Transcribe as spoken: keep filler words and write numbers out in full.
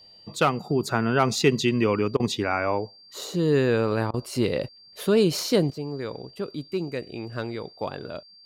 账户才能让现金流流动起来哦。是，了解。所以现金流就一定跟银行有关了。